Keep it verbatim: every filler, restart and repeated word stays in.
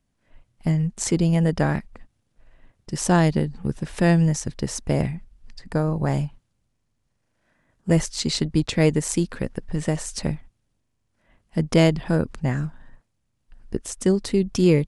and, sitting in the dark, decided with the firmness of despair to go away, lest she should betray the secret that possessed her, a dead hope now, but still too dear